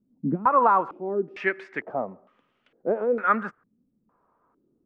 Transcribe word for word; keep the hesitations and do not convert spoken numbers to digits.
God allows hardships to come. And I'm just